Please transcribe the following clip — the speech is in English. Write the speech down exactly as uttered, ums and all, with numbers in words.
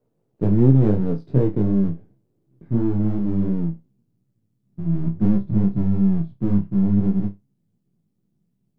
the media has taken purely uh, based on spiritual